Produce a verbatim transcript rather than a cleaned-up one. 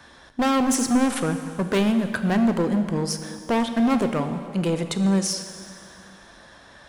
Now Missus Morpher, obeying a commendable impulse, bought another doll and gave it to Mliss.